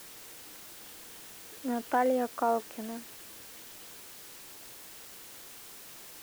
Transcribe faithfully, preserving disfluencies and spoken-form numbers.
наталья калкина